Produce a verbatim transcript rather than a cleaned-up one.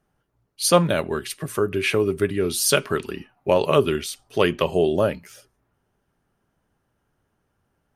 Some networks preferred to show the videos separately, while others played the whole length.